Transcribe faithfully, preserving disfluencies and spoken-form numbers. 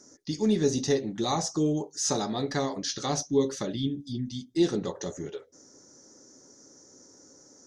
Die Universitäten Glasgow, Salamanca und Straßburg verliehen ihm die Ehrendoktorwürde.